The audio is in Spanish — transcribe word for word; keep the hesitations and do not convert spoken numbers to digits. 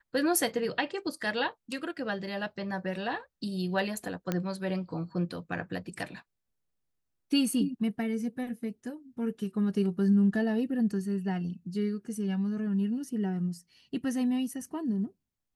Pues no sé, te digo, hay que buscarla. Yo creo que valdría la pena verla y igual y hasta la podemos ver en conjunto para platicarla. Sí, sí, me parece perfecto porque como te digo, pues nunca la vi, pero entonces dale. Yo digo que seríamos reunirnos y la vemos. Y pues ahí me avisas cuándo, ¿no?